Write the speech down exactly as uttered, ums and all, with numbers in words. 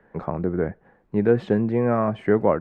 康，对不对？你的神经啊、血管